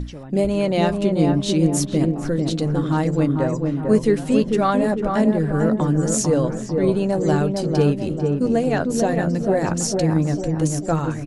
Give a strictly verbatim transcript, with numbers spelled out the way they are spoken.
Many an afternoon she had spent perched in the high window, with her feet drawn up under her on the sill, reading aloud to Davy, who lay outside on the grass staring up at the sky.